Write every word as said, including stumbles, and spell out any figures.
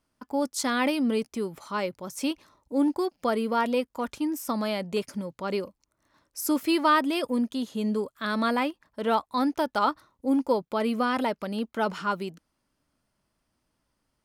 को चाँडै मृत्यु भएपछि उनको परिवारले कठिन समय देख्नु पऱ्यो, सुफीवादले उनकी हिन्दु आमालाई र अन्ततः उनको परिवारलाई पनि प्रभावित।